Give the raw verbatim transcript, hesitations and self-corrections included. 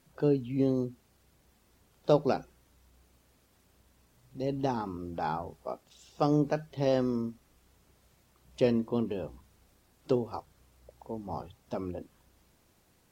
cơ duyên tốt lành để đàm đạo và phân tích thêm trên con đường tu học của mọi tâm linh.